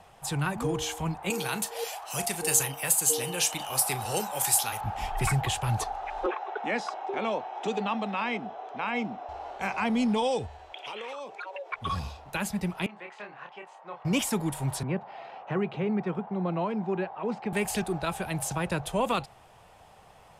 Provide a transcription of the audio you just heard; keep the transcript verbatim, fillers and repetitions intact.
Nationalcoach von England. Heute wird er sein erstes Länderspiel aus dem Homeoffice leiten. Wir sind gespannt. Yes, hello, to the number nine. Nine. Uh, I mean no. Hallo? Das mit dem Einwechseln hat jetzt noch nicht so gut funktioniert. Harry Kane mit der Rücknummer neun wurde ausgewechselt und dafür ein zweiter Torwart